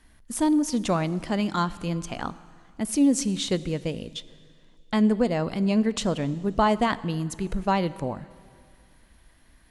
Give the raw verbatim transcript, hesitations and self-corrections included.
The son was to join in cutting off the entail, as soon as he should be of age, and the widow and younger children would by that means be provided for.